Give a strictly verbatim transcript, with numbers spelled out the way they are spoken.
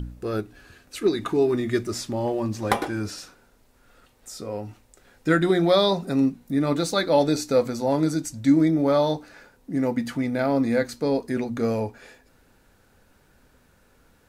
but it's really cool when you get the small ones like this. So they're doing well, and you know, just like all this stuff, as long as it's doing well, you know, between now and the expo, it'll go.